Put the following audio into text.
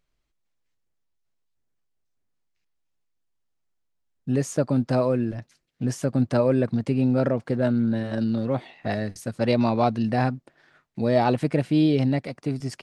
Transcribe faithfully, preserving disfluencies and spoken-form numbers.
لسه كنت هقول لك لسه كنت هقول لك ما تيجي نجرب كده ن- نروح آه، سفرية مع بعض لدهب. وعلى فكرة في هناك اكتيفيتيز